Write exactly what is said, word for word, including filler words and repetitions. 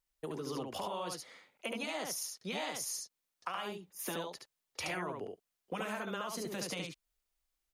with his little paws. And yes, yes, I felt terrible when I had a mouse infestation